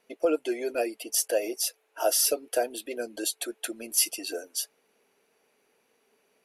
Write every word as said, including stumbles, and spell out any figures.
"People of the United States" has sometimes been understood to mean citizens.